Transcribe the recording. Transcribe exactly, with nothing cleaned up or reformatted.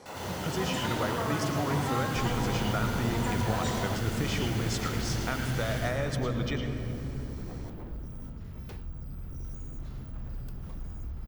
Position in a way, at least a more influential position than being his wife. There was an official mistress, and their heirs were legitimate.